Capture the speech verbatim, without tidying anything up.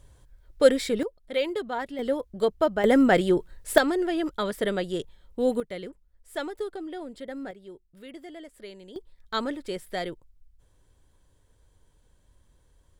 పురుషులు రెండు బార్లలో గొప్ప బలం మరియు సమన్వయం అవసరమయ్యే ఊగుటలు, సమతూకంలో ఉంచడం మరియు విడుదలల శ్రేణిని అమలు చేస్తారు.